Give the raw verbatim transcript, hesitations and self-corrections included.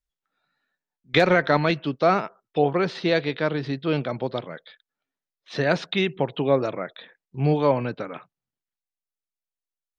Gerrak amaituta, pobreziak ekarri zituen kanpotarrak, zehazki portugaldarrak, muga honetara.